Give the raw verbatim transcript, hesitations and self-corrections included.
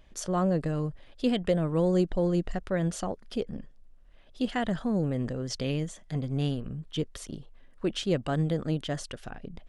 Long ago, he had been a roly-poly pepper and salt kitten. He had a home in those days and a name, Gypsy, which he abundantly justified.